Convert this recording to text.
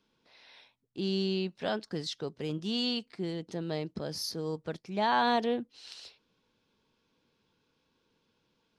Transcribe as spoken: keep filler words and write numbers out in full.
E pronto, coisas que eu aprendi, que também posso partilhar.